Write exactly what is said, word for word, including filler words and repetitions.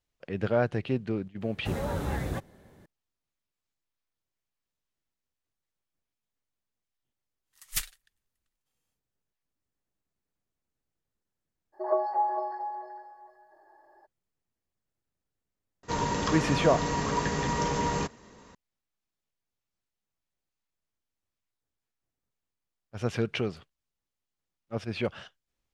aiderait à attaquer de- du bon pied. Oui, c'est sûr. Ah, ça, c'est autre chose. Non, c'est sûr.